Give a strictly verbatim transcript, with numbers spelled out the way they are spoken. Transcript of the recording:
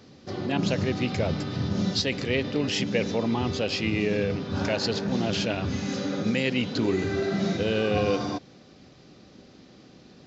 Ne-am sacrificat secretul și performanța și, ca să spun așa, meritul